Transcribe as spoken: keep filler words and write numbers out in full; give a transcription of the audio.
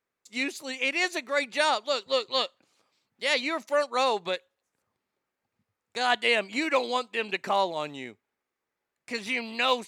usually, it is a great job. Look, look, look. Yeah, you're front row, but goddamn, you don't want them to call on you because you know